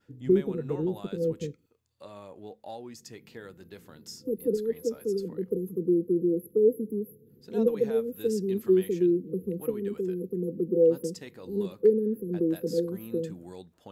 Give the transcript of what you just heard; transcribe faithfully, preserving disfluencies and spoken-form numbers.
You may want to normalize, which uh, will always take care of the difference in screen sizes for you. So now that we have this information, what do we do with it? Let's take a look at that screen to world point.